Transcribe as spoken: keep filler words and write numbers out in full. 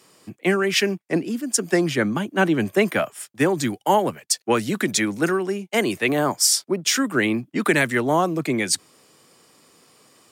aeration, and even some things you might not even think of. They'll do all of it, while you can do literally anything else. With TruGreen, you can have your lawn looking as